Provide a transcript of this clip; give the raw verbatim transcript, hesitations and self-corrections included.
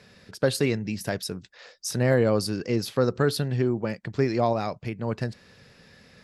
especially in these types of scenarios, is, is for the person who went completely all out, paid no attention